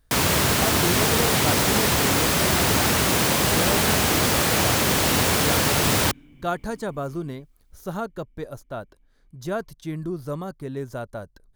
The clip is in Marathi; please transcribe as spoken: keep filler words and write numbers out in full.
काठाच्या बाजूने सहा कप्पे असतात, ज्यात चेंडू जमा केले जातात.